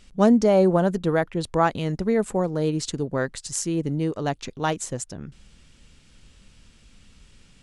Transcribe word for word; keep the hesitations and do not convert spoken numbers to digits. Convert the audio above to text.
One day, one of the directors brought in three or four ladies to the works to see the new electric light system.